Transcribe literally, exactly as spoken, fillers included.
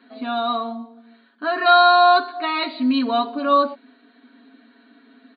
Ródkeś miło krus,